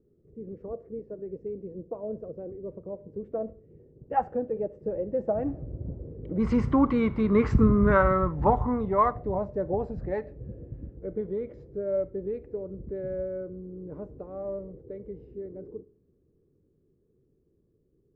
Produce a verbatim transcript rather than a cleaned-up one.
Diesen Short Squeeze haben wir gesehen, diesen Bounce aus einem überverkauften Zustand. Das könnte jetzt zu Ende sein. Wie siehst du die, die nächsten äh, Wochen, Jörg? Du hast ja großes Geld äh, bewegt, äh, bewegt und äh, hast da, denke ich, ganz gut...